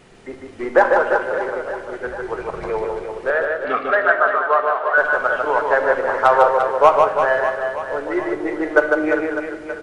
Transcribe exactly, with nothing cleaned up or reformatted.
ببحث والحرية والإسلام بينما الوضع هناك مشروع كامل لمحاولة الضغط ونريد من المسير